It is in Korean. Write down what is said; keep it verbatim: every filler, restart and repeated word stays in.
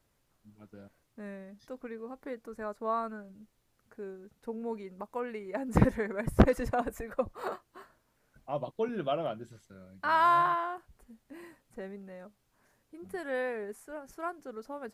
맞아요. 네. 또 그리고 하필 또 제가 좋아하는 그 종목인 막걸리 안주를 말씀해 주셔가지고. 아, 막걸리를 말하면 안 됐었어요. 이게. 아, 아, 재밌네요. 힌트를 술, 술안주로 처음에